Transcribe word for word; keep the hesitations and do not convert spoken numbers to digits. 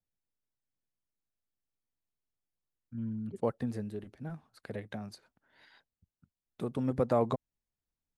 Fourteen century पे ना, correct answer. तो तुम्हें पता होगा